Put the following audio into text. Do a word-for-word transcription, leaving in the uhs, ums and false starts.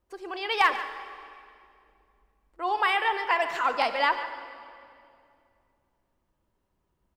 ซื้อพิมพ์วันนี้ได้ยังรู้ไหมเรื่องนั้นกลายเป็นข่าวใหญ่ไปแล้ว